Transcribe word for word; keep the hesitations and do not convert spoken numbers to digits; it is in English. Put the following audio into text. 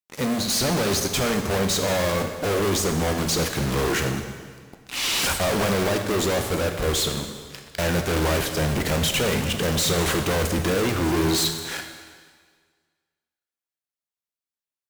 In some ways, the turning points are always the moments of conversion. Uh, when a light goes off for that person, and that their life then becomes changed. And so for Dorothy Day, who is